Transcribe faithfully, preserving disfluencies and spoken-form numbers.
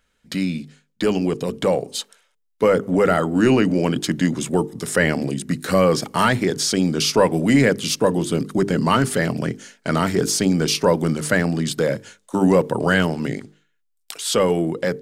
D, dealing with adults. But what I really wanted to do was work with the families because I had seen the struggle. We had the struggles in, within my family, and I had seen the struggle in the families that grew up around me. So at